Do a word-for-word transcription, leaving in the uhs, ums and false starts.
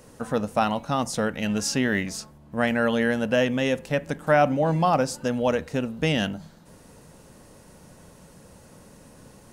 for the final concert in the series. Rain earlier in the day may have kept the crowd more modest than what it could have been.